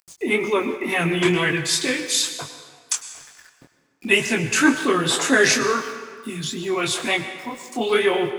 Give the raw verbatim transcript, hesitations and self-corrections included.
England and the United States. Nathan Tripler is treasurer. He's a U S Bank portfolio